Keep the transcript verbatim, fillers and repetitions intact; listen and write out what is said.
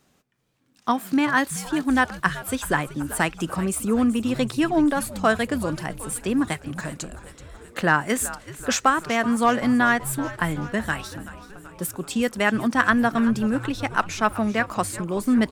Auf mehr als vierhundertachtzig Seiten zeigt die Kommission, wie die Regierung das teure Gesundheitssystem retten könnte. Klar ist, gespart werden soll in nahezu allen Bereichen. Diskutiert werden unter anderem die mögliche Abschaffung der kostenlosen